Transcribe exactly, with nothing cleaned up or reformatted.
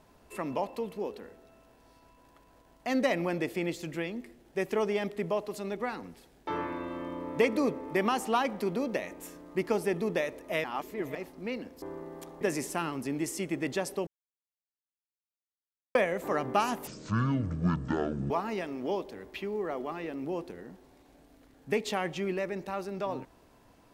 from bottled water. And then when they finish to drink, they throw the empty bottles on the ground. They do, they must like to do that, because they do that every five minutes. As it sounds, in this city, they just open for a bath filled with Hawaiian water, pure Hawaiian water. They charge you eleven thousand dollars.